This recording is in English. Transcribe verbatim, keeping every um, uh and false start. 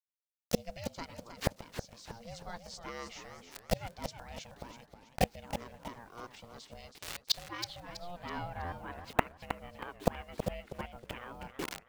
Take a big China for fantasy, so he's worth a stash. Even a desperation play, if they don't have a better option this week. Some guys who are a little out or weren't expecting to not play this week, Michael Gallup,